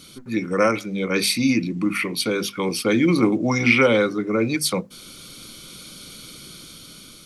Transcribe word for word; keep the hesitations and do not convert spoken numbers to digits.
граждане России или бывшего Советского Союза, уезжая за границу,